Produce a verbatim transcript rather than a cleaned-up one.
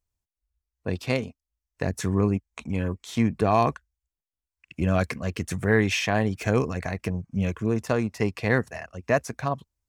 like, hey, that's a really, you know, cute dog. You know, I can like, it's a very shiny coat. Like I can, you know, really tell you take care of that. Like that's a compliment.